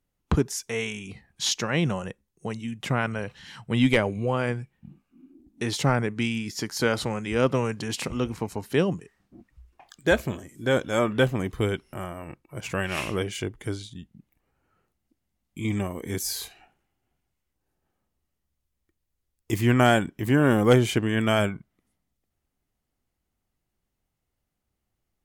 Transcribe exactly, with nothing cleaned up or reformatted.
puts a strain on it when you trying to when you got one is trying to be successful and the other one just try, looking for fulfillment. Definitely, that that'll definitely put um, a strain on a relationship because you, you know it's if you're not if you're in a relationship and you're not